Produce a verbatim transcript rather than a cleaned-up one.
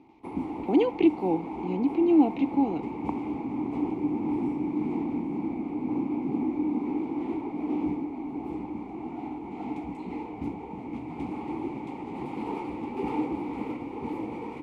Понял прикол? Я не поняла прикола.